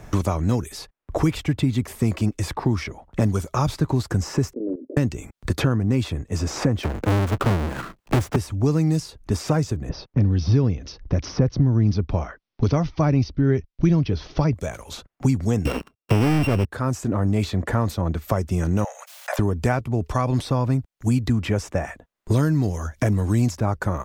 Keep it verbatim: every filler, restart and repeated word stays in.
without notice. Quick strategic thinking is crucial, and with obstacles consistently ending, determination is essential to overcome them. It's this willingness, decisiveness, and resilience that sets Marines apart. With our fighting spirit, we don't just fight battles, we win them. Marines are the constant our nation counts on to fight the unknown. Through adaptable problem solving, we do just that. Learn more at marines dot com.